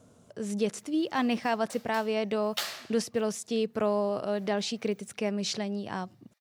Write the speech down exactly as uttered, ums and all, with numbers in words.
z dětství a nechávat si právě do dospělosti pro další kritické myšlení a